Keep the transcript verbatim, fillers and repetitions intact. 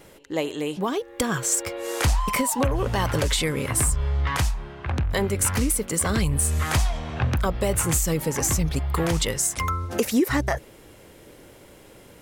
lately. Why dusk? Because we're all about the luxurious and exclusive designs. Our beds and sofas are simply gorgeous. If you've had that